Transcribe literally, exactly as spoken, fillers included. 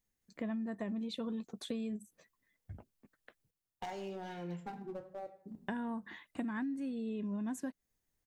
الكلام ده، تعملي شغل تطريز. ايوه انا فاهمه. اه، كان عندي مناسبة